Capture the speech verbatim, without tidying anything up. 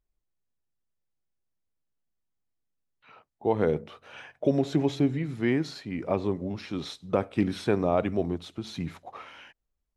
Correto. Como se você vivesse as angústias daquele cenário e momento específico.